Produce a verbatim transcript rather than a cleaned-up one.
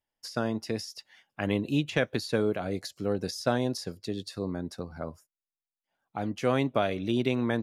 scientist, and in each episode, I explore the science of digital mental health. I'm joined by leading mental